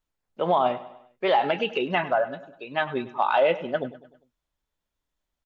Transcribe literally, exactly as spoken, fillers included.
Đúng rồi, với lại mấy cái kỹ năng gọi là mấy cái kỹ năng huyền thoại ấy, thì nó cũng